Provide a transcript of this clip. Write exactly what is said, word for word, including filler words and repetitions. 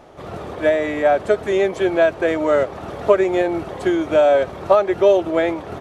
They uh, took the engine that they were putting into the Honda Goldwing